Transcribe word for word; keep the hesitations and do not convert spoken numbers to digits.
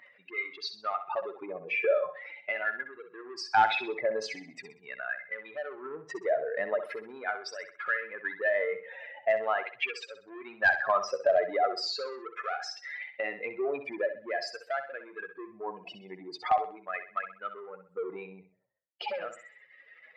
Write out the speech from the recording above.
gay, just not publicly on the show. And I remember that there was actual chemistry between he and I, and we had a room together. And like for me, I was like praying every day, and like just avoiding that concept, that idea. I was so repressed. And, and going through that, yes, the fact that I knew that a big Mormon community was probably my, my number one voting camp.